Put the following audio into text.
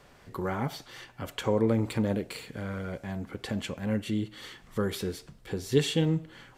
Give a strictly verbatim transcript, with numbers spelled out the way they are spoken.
graphs of total and kinetic uh, and potential energy versus position